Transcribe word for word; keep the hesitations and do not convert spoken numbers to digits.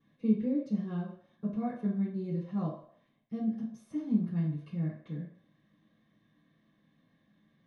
She appeared to have, apart from her need of help, an upsetting kind of character.